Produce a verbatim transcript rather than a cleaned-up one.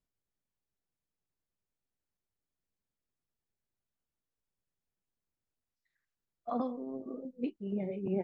Oh iya iya.